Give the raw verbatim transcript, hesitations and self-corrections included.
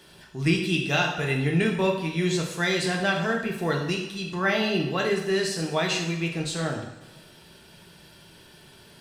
Leaky gut, but in your new book you use a phrase I've not heard before, leaky brain. What is this and why should we be concerned?